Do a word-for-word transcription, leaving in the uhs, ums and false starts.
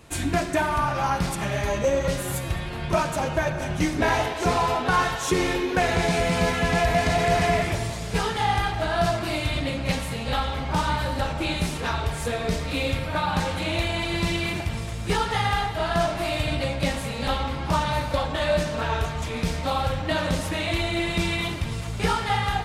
Not on tennis, but I bet that you met your match in me. You'll never win against the umpire, lucky Scouser, give right in. You'll never win against the umpire, got no clout, you've got no spin. You'll never